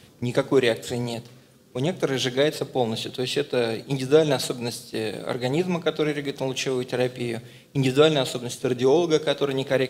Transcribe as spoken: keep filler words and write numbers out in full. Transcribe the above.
никакой реакции нет. У некоторых сжигается полностью. То есть это индивидуальные особенности организма, который реагирует на лучевую терапию, индивидуальные особенности радиолога, который некорректно